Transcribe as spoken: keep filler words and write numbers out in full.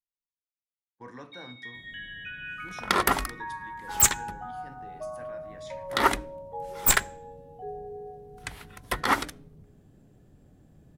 Por lo tanto, no es un motivo de explicación del origen de esta radiación.